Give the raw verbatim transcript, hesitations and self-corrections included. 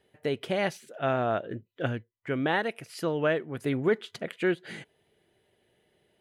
They cast uh, a dramatic silhouette with the rich textures